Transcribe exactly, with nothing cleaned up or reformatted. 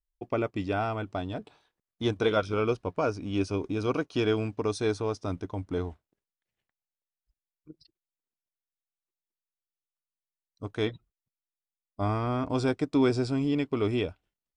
ropa, la pijama, el pañal y entregárselo a los papás. Y eso, y eso requiere un proceso bastante complejo. Ok. Ah, o sea que tú ves eso en ginecología.